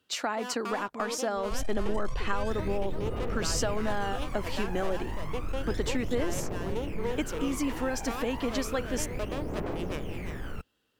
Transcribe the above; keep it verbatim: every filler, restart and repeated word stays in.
tried to wrap ourselves in a more palatable persona of humility. But the truth is, it's easy for us to fake it, just like this